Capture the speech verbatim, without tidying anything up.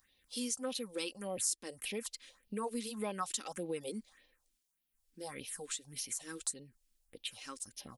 He is not a rake nor a spendthrift, nor will he run off to other women." Mary thought of Missus Houghton, but she held her tongue.